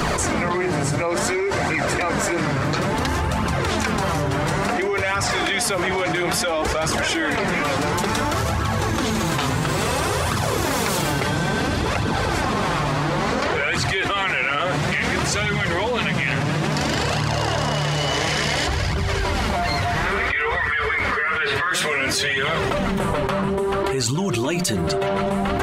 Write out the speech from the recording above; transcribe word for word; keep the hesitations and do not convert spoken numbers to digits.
Norwegians no suit, he jumps in. He wouldn't ask you to do something he wouldn't do himself, that's for sure. Let's get on it, huh? Can't get the side wind rolling again. Get over, maybe we can grab this first one and see, huh? His load lightened.